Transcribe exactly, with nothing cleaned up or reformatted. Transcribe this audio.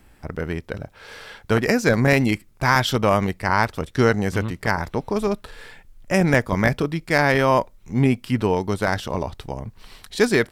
árbevétele. De hogy ezen mennyi társadalmi kárt, vagy környezeti uh-huh. kárt okozott, ennek a metodikája még kidolgozás alatt van. És ezért